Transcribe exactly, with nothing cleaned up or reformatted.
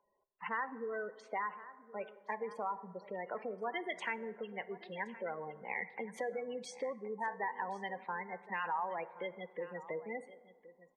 have your staff, like, every so often just be like, okay, what is a timely thing that we can throw in there? And so then you still do have that element of fun. It's not all like business, business, business.